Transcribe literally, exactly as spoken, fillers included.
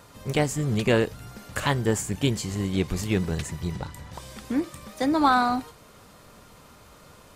应该是你那个看的 skin 其实也不是原本的 skin 吧？嗯，真的吗？